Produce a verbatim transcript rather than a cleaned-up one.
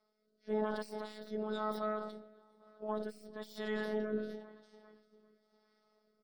وتستشهد منافعة وتستشهد